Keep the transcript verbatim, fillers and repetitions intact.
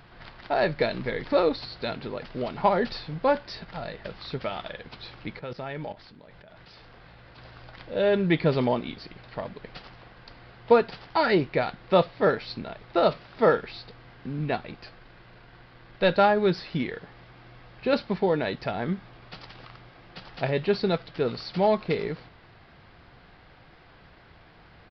I've gotten very close, down to like one heart, but I have survived, because I am awesome like that. And because I'm on easy, probably. But I got the first night, the first night that I was here. Just before nighttime, I had just enough to build a small cave.